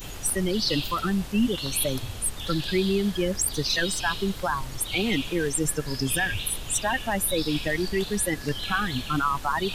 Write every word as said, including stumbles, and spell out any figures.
Destination for unbeatable savings. From premium gifts to show-stopping flowers and irresistible desserts. Start by saving thirty-three percent with Prime on all body